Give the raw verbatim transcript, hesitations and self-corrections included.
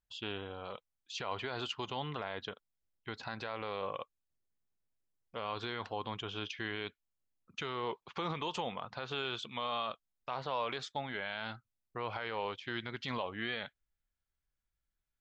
是小学还是初中的来着，就参加了呃志愿活动，就是去就分很多种嘛，它是什么打扫烈士公园，然后还有去那个敬老院，